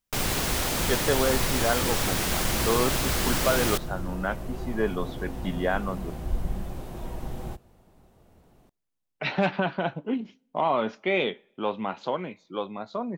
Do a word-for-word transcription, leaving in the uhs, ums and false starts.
Yo te voy a decir algo, compa. Todo esto es culpa de los Anunnakis y de los reptilianos, güey. No, es que los masones, los masones